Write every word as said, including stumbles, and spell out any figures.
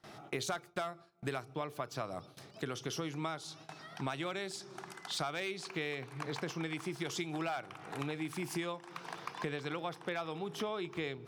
exacta de la actual fachada, que los que sois más mayores sabéis que este es un edificio singular, un edificio que desde luego ha esperado mucho y que